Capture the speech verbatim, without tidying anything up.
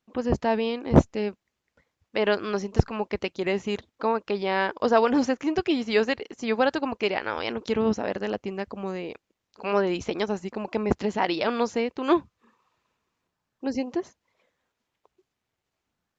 Pues está bien, este, pero no sientes como que te quieres ir, como que ya, o sea, bueno, o sea, es que siento que si yo ser- si yo fuera tú como que diría, no, ya no quiero saber de la tienda como de, como de diseños así, como que me estresaría, o no sé, ¿tú no? ¿No sientes?